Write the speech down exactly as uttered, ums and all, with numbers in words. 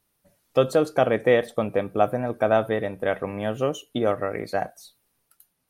Tots els carreters contemplaven el cadàver entre rumiosos i horroritzats.